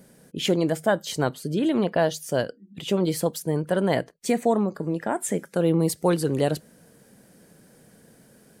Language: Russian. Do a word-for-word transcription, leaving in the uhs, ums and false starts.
еще недостаточно обсудили, мне кажется, причем здесь, собственно, интернет. Те формы коммуникации, которые мы используем для распространения